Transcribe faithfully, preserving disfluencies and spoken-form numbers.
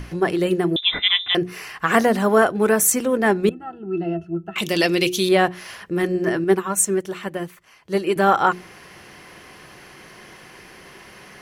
إلينا على الهواء مراسلون من الولايات المتحدة الأمريكية من من عاصمة الحدث للإضاءة